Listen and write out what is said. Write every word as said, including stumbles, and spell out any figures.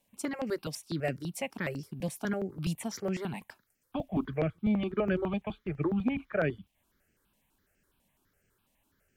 Vlastníci nemovitostí ve více krajích dostanou více složenek. Pokud vlastní někdo nemovitosti v různých krajích,